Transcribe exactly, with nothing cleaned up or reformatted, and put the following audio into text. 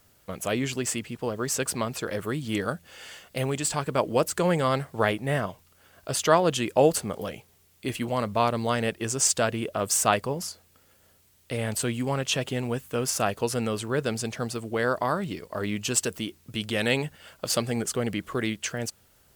months. I usually see people every six months or every year, and we just talk about what's going on right now. Astrology, ultimately, if you want to bottom line it, is a study of cycles. And so you want to check in with those cycles and those rhythms in terms of where are you? Are you just at the beginning of something that's going to be pretty trans?